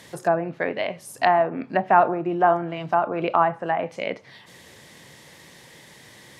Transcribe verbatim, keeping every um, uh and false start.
was going through this. Um, they felt really lonely and felt really isolated.